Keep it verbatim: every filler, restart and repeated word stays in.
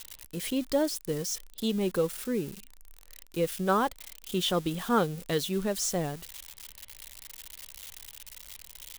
If he does this, he may go free. If not, he shall be hung as you have said."